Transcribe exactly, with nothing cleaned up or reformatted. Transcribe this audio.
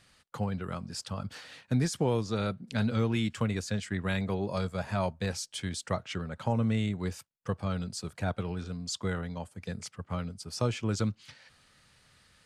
coined around this time. And this was uh, an early twentieth century wrangle over how best to structure an economy, with proponents of capitalism squaring off against proponents of socialism.